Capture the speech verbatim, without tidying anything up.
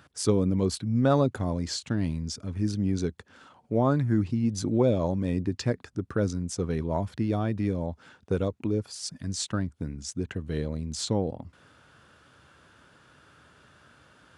So in the most melancholy strains of his music, one who heeds well may detect the presence of a lofty ideal that uplifts and strengthens the travailing soul.